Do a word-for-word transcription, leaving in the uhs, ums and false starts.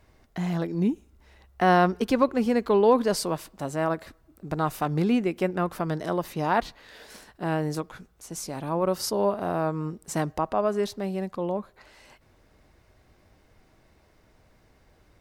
Eigenlijk niet. Um, ik heb ook een gynaecoloog, dat is, zo, dat is eigenlijk bijna familie. Die kent mij ook van mijn elf jaar. Uh, die is ook zes jaar ouder of zo. Um, zijn papa was eerst mijn gynaecoloog.